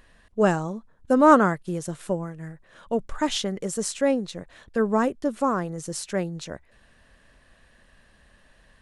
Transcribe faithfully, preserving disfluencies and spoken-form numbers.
Well, the monarchy is a foreigner. Oppression is a stranger. The right divine is a stranger.